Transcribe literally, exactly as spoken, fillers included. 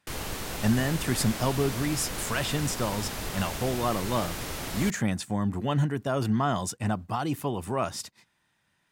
And then, through some elbow grease, fresh installs, and a whole lot of love, you transformed one hundred thousand miles and a body full of rust